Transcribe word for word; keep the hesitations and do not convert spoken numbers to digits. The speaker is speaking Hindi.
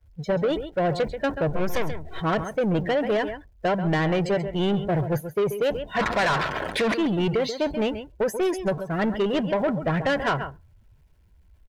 जब एक प्रोजेक्ट का प्रपोजल हाथ से निकल गया तब मैनेजर टीम पर गुस्से से फट पड़ा, क्योंकि लीडरशिप ने उसे इस नुकसान के लिए बहुत डांटा था।